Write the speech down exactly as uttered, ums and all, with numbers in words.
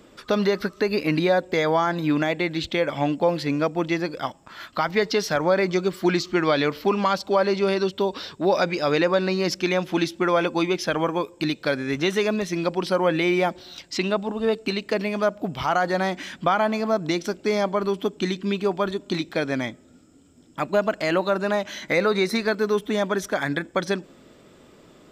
तो हम देख सकते हैं कि India, Taiwan, United state, Hong Kong, Singapore जैसे काफ़ी अच्छे सर्वर है जो कि फुल स्पीड वाले, और फुल मास्क वाले जो है दोस्तों वो अभी अवेलेबल नहीं है। इसके लिए हम फुल स्पीड वाले कोई भी एक सर्वर को क्लिक कर देते हैं। जैसे कि हमने सिंगापुर सर्वर ले लिया, सिंगापुर पे क्लिक करने के बाद आपको बाहर आ जाना है। बाहर आने के बाद देख सकते हैं यहाँ पर दोस्तों क्लिक मी के ऊपर जो क्लिक कर देना है, आपको यहाँ पर एलो कर देना है। एलो जैसे ही करते दोस्तों यहाँ पर इसका हंड्रेड परसेंट